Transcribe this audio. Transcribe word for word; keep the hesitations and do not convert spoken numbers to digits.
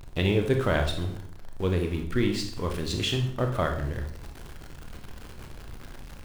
any of the craftsmen, whether he be priest or physician or carpenter.